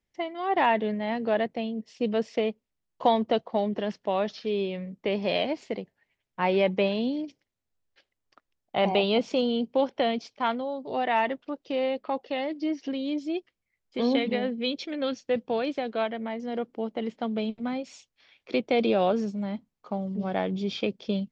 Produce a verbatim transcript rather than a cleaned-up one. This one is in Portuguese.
Tem no horário, né, agora tem se você conta com transporte terrestre, aí é bem é bem, É. assim, importante estar no horário, porque qualquer deslize, você chega Uhum. vinte minutos depois e agora mais no aeroporto eles estão bem mais criteriosos, né, com o Sim. horário de check-in.